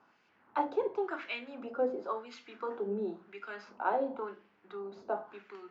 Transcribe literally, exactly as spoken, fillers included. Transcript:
I can't think of any because it's always people to me because I don't do stuff people